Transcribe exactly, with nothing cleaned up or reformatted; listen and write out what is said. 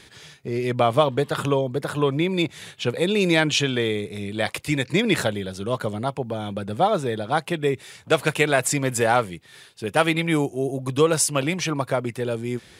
בעבר, בטח לא, בטח לא נימני. עכשיו, אין לי עניין של להקטין את נימני חלילה, זו לא הכוונה פה בדבר הזה, אלא רק כדי דווקא כן להעצים את זה אבי. זאת אומרת, אבי נימני הוא, הוא, הוא גדול הסמלים של מכבי תל אביב.